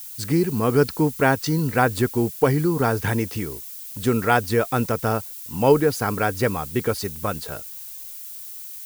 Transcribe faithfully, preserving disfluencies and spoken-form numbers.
राजगिर मगधको प्राचीन राज्यको पहिलो राजधानी थियो, जुन राज्य अन्ततः मौर्य साम्राज्यमा विकसित बन्छ।